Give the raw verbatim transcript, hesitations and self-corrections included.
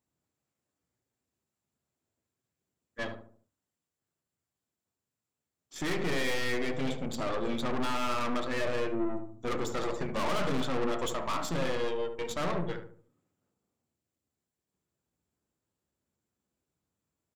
Bien. Sí, ¿qué, qué tienes pensado? ¿Tienes alguna más allá del- de lo que estás haciendo ahora? ¿Tienes alguna cosa más eh, pensado? ¿O qué?